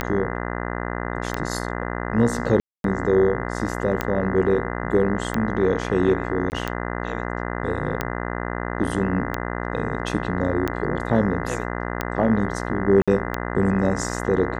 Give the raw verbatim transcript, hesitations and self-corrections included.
İşte nasıl Karadeniz'de o sisler falan böyle görmüşsündür ya, şey yapıyorlar. Evet. Ee, uzun e, çekimler yapıyorlar. Timelapse. Evet. Timelapse gibi böyle önünden sisler akıyor.